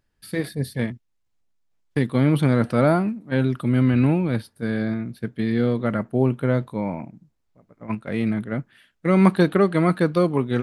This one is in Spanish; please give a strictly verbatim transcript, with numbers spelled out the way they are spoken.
Sí, sí, sí. Sí, comimos en el restaurante, él comió menú, este, se pidió carapulcra con papa a la huancaína, creo. Creo más que, creo que más que todo porque